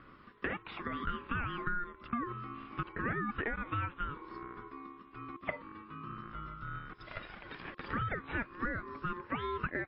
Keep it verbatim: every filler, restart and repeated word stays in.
Actually, environment. It grows out of our heads. Players have rules and brain